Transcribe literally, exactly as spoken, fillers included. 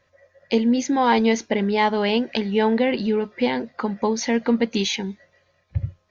El mismo año es premiado en el Younger European Composer Competition.